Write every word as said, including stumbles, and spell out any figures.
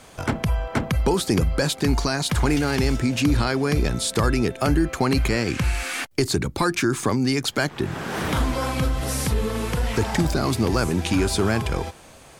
Boasting a best-in-class twenty-nine M P G highway and starting at under twenty K. It's a departure from the expected. The two thousand eleven Kia Sorento.